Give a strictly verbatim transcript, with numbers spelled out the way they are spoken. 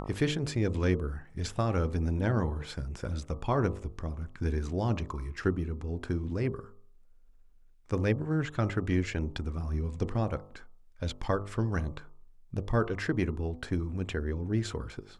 Efficiency of labor is thought of in the narrower sense as the part of the product that is logically attributable to labor. The laborer's contribution to the value of the product, as part from rent, the part attributable to material resources.